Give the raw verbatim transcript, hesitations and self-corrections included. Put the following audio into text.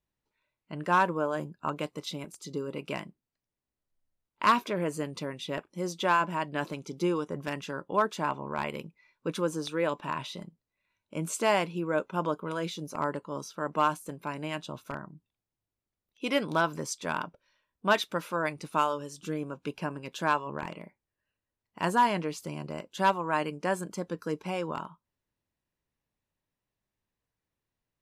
And God willing, I'll get the chance to do it again. After his internship, his job had nothing to do with adventure or travel writing, which was his real passion. Instead, he wrote public relations articles for a Boston financial firm. He didn't love this job, much preferring to follow his dream of becoming a travel writer. As I understand it, travel writing doesn't typically pay well.